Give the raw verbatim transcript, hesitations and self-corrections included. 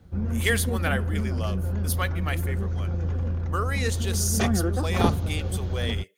Here's one that I really love. This might be my favorite one. Murray is just six playoff games away